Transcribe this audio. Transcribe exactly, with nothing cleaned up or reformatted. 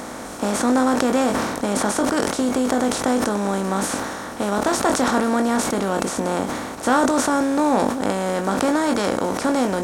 えー、そんなわけで、えー、早速聴いていただきたいと思います。えー、私たちハルモニアステルはですね、ザードさんの、えー、負けないでを去年の